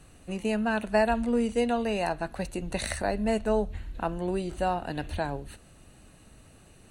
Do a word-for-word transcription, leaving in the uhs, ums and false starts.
Ni di ymarfer am flwyddyn o leiaf ac wedyn dechrau meddwl am lwyddo yn y prawf.